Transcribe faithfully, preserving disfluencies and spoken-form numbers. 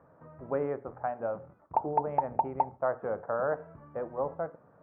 waves of kind of cooling and heating start to occur, it will start